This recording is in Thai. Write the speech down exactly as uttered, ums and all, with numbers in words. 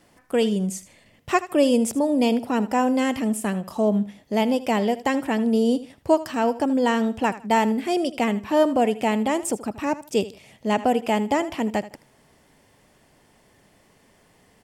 Greens พรรค Greens มุ่งเน้นความก้าวหน้าทางสังคมและในการเลือกตั้งครั้งนี้พวกเขากำลังผลักดันให้มีการเพิ่มบริการด้านสุขภาพจิตและบริการด้านทันต